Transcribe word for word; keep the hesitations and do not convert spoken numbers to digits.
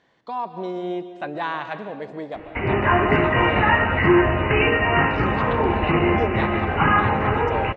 ก็มีสัญญาครับที่ผมไปคุยกับลูกค้าไว้เรื่องใหญ่ครับที่เจอ